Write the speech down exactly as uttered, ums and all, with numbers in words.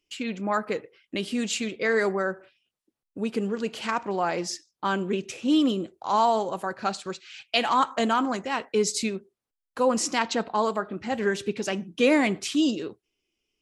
huge market and a huge, huge area where we can really capitalize on retaining all of our customers. And, uh, and not only that is to go and snatch up all of our competitors, because I guarantee you